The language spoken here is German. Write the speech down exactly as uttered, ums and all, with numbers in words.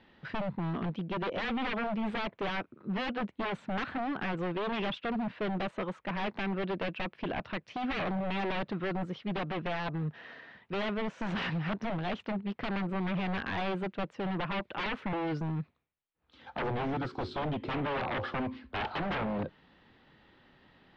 finden. Und die G D R wiederum, die sagt, ja, würdet ihr es machen, also weniger Stunden für ein besseres Gehalt, dann würde der Job viel attraktiver und mehr Leute würden sich wieder bewerben. Wer, würdest du sagen, hat denn recht und wie kann man so eine Henne-Ei-Situation überhaupt auflösen? Also diese Diskussion, die kennen wir ja auch schon bei anderen